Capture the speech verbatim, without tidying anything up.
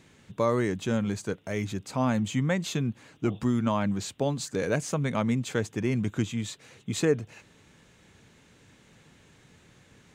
Bowie, a journalist at Asia Times. You mentioned the Bruneian response there. That's something I'm interested in because you you said